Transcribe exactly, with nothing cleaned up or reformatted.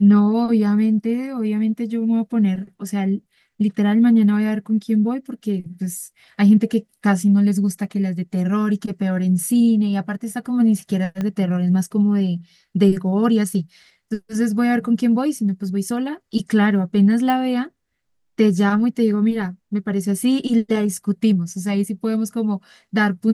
No, obviamente, obviamente yo me voy a poner, o sea, l- literal mañana voy a ver con quién voy porque pues hay gente que casi no les gusta que las de terror y que peor en cine y aparte está como ni siquiera de terror, es más como de, de gore y así. Entonces voy a ver con quién voy, si no pues voy sola y claro, apenas la vea te llamo y te digo, mira, me parece así y la discutimos. O sea, ahí sí podemos como dar